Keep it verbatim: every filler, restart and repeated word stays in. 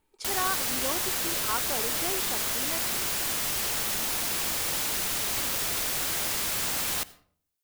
છરા વિરોધથી આગળ જઈ શકતી નથી.